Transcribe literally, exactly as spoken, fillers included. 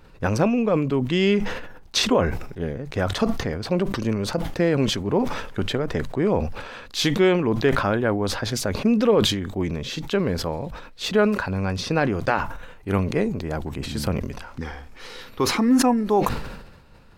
양상문 감독이 칠월 예, 계약 첫 해 성적 부진으로 사퇴 형식으로 교체가 됐고요. 지금 롯데 가을 야구가 사실상 힘들어지고 있는 시점에서 실현 가능한 시나리오다. 이런 게 이제 야구계의 시선입니다. 네. 또 삼성도